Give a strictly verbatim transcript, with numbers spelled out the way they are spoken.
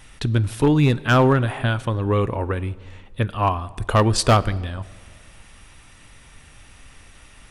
It had been fully an hour and a half on the road already, and ah, the car was stopping now.